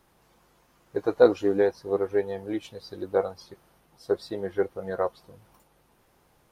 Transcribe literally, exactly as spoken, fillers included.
Это также является выражением личной солидарности со всеми жертвами рабства.